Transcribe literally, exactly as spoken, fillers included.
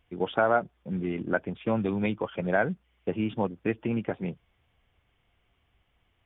que gozaba de la atención de un médico general y asimismo de tres técnicas